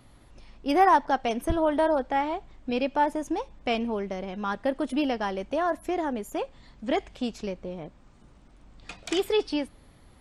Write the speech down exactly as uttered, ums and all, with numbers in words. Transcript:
इधर आपका pencil holder होता है, मेरे पास इसमें पेन होल्डर है। मार्कर कुछ भी लगा लेते हैं और फिर हम इससे वृत्त खींच लेते हैं। तीसरी चीज